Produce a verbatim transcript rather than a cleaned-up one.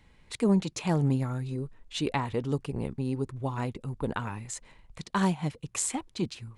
"Going to tell me, are you," she added, looking at me with wide-open eyes, "that I have accepted you